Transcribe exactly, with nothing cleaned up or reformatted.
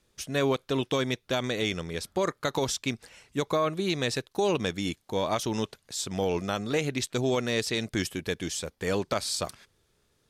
neuvottelutoimittajamme Eino-mies Porkkakoski, joka on viimeiset kolme viikkoa asunut Smolnan lehdistöhuoneeseen pystytetyssä teltassa.